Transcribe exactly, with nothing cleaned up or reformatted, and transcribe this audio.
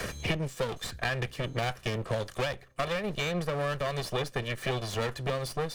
Hidden Folks, and a cute math game called Greg. Are there any games that weren't on this list that you feel deserve to be on this list?